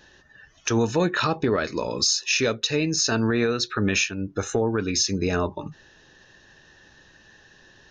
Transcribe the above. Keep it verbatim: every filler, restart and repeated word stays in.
To avoid copyright laws, she obtained Sanrio's permission before releasing the album.